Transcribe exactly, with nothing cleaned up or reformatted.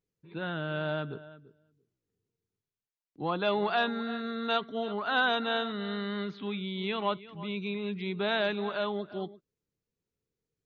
الكتاب ولو أن قرآنا سيرت به الجبال أو قطعت